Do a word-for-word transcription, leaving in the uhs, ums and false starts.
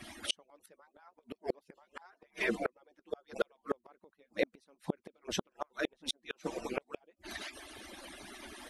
son once mangas, o doce mangas, eh, normalmente tú vas viendo los, los barcos que empiezan fuerte, pero nosotros no, en ese sentido somos muy regulares.